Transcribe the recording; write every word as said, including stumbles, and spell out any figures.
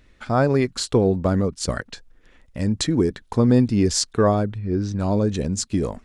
highly extolled by Mozart, and to it Clementi ascribed his knowledge and skill.